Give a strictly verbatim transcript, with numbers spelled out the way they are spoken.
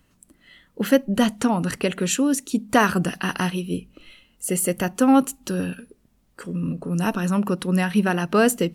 au fait d'attendre quelque chose qui tarde à arriver. C'est cette attente de, qu'on, qu'on a, par exemple, quand on arrive à la poste et